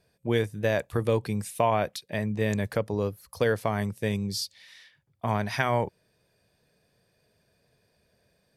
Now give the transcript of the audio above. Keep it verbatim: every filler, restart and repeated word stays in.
with that provoking thought and then a couple of clarifying things on how